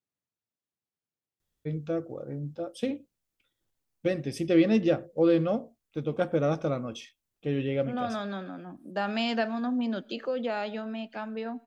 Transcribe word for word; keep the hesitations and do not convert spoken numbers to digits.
treinta, cuarenta, sí, veinte. Si te vienes ya, o de no, te toca esperar hasta la noche, que yo llegue a mi No, casa. no, no, no, no. Dame, dame unos minuticos, ya yo me cambio